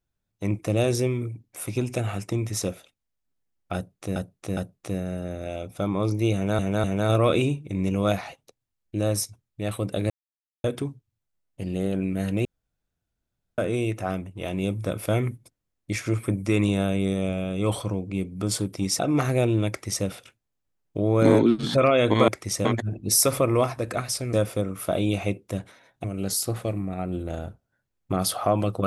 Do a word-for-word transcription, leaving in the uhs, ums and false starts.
انت لازم في كلتا الحالتين تسافر. هت هت هت فاهم قصدي؟ انا انا انا رأيي ان الواحد لازم ياخد اجازاته اللي هي المهنية، ايه يتعامل يعني، يبدأ فاهم، يشوف الدنيا، ي- يخرج يتبسط، يس- اهم حاجة انك تسافر. ما هو وانت بص- رأيك بقى، تسافر السفر لوحدك احسن، تسافر في اي حتة، ولا السفر مع ال... مع صحابك؟